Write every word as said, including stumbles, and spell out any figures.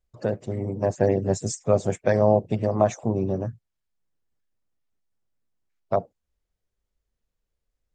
Importante nessa, nessas situações pegar uma opinião masculina, né? Tá